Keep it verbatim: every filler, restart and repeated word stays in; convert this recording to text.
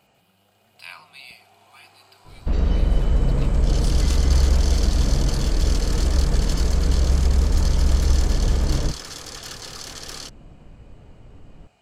Tell me, when it will be.